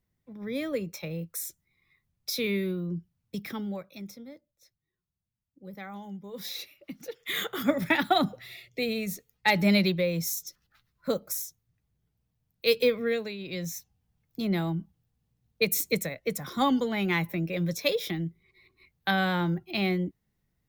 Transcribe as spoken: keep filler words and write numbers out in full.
really takes to become more intimate with our own bullshit around these identity-based hooks. It, it really is, you know, it's it's a it's a humbling, I think, invitation. Um, and